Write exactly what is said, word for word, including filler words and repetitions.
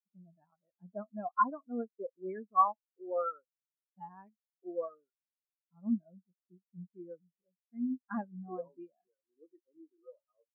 something about it. I don't know. I don't know if it wears off or sags or, I don't know, just seeps into your bloodstream. I have no well, idea. Yeah, I mean, look at any of the real house